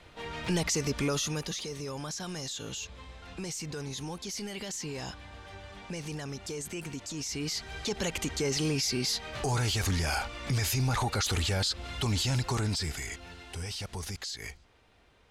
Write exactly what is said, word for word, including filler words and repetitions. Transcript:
Να ξεδιπλώσουμε το σχέδιό μας αμέσως, με συντονισμό και συνεργασία, με δυναμικές διεκδικήσεις και πρακτικές λύσεις. Ώρα για δουλειά, με δήμαρχο Καστοριάς τον Γιάννη Κορεντζίδη. Το έχει αποδείξει.